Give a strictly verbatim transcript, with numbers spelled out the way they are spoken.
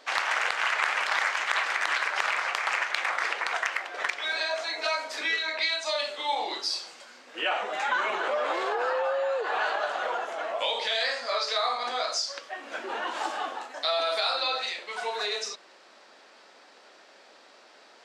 Vielen herzlichen Dank, Trier, geht's euch gut? Ja. Okay, alles klar, man hört's. Äh, für alle Leute, bevor wir jetzt